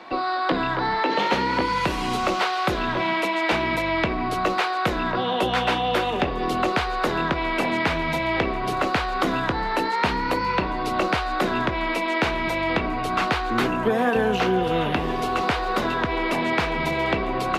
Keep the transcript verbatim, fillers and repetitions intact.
Не переживай,